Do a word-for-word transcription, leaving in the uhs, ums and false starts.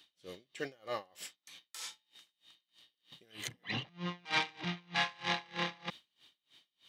So turn that off. You know, you can